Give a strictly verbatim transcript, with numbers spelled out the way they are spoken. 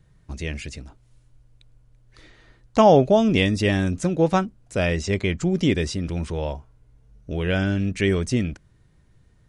这件事情呢？道光年间，曾国藩在写给朱棣的信中说：“吾人只有进